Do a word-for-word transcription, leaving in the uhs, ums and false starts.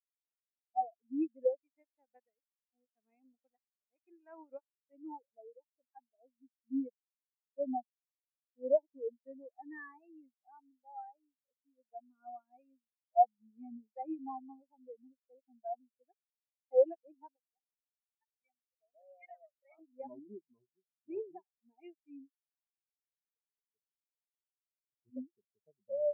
دي دلوقتي شركة بدأت تمام وكل حاجة، لكن لو رحت له لو رحت لحد قصدي كبير في مصر ورحت وقلت له أنا عايز أعمل ده وعايز أسيب الجامعة وعايز أبني يعني زي ما هما مثلا بيعملوا في سيليكون فالي كده، هيقولك إيه الهبل ده؟ موجود موجود فين بقى؟ ما أيوه فين؟